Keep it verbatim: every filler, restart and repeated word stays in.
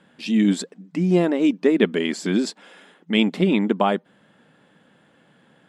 use D N A databases maintained by